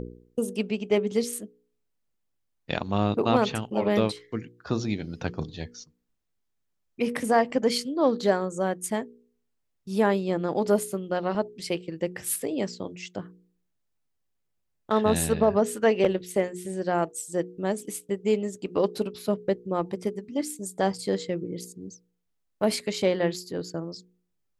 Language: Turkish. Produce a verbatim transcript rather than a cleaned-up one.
Kız gibi gidebilirsin. E ama Çok ne yapacaksın? mantıklı Orada bence. full kız gibi mi takılacaksın? Bir kız arkadaşın da olacaksın zaten. Yan yana odasında rahat bir şekilde kızsın ya sonuçta. Anası He. babası da gelip seni sizi rahatsız etmez. İstediğiniz gibi oturup sohbet muhabbet edebilirsiniz. Ders çalışabilirsiniz. Başka şeyler istiyorsanız.